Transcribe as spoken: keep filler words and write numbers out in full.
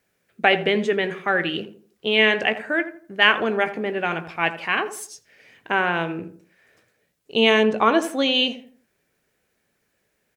by Benjamin Hardy. And I've heard that one recommended on a podcast. Um, and honestly,